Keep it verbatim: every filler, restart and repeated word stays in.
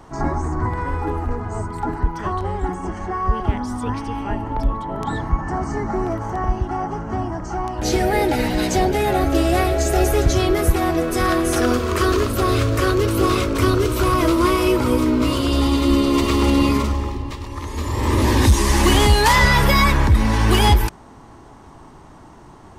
Potatoes. We get sixty-five potatoes. You and I jumping off the edge. They say dreamers never die. So come and fly, come and fly, come and fly away with me. We're rising, we're